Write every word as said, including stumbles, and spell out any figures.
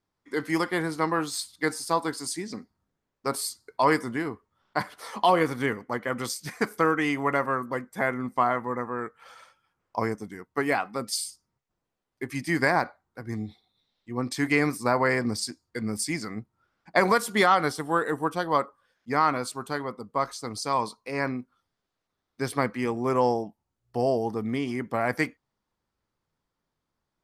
if you look at his numbers against the Celtics this season, that's all you have to do. All you have to do. Like, I'm just thirty, whatever, like ten and five, whatever. All you have to do. But yeah, that's if you do that. I mean, you won two games that way in the in the season. And let's be honest, if we're if we're talking about Giannis, we're talking about the Bucks themselves. And this might be a little bold of me, but I think